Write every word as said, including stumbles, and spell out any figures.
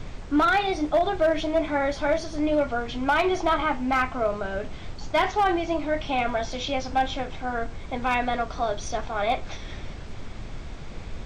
Mine is an older version than hers. Hers is a newer version. Mine does not have macro mode. So that's why I'm using her camera, so she has a bunch of her environmental club stuff on it.